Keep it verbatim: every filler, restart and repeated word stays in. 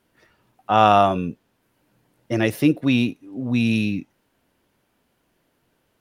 Um, and I think we we